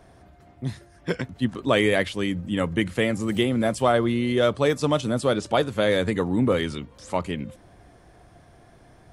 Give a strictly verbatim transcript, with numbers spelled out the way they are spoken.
People, like, actually, you know, big fans of the game, and that's why we uh, play it so much, and that's why, despite the fact that I think Arumba is a fucking